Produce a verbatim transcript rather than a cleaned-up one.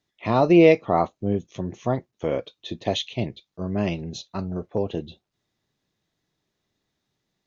How the aircraft moved from Frankfurt to Tashkent remains unreported.